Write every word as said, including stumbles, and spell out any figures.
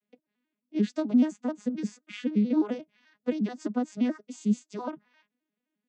И чтобы не остаться без шевелюры, придется под смех сестер